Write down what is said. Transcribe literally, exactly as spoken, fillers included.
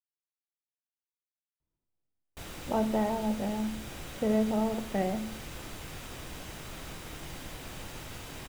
맞아요, 맞아요. 그래서, 네.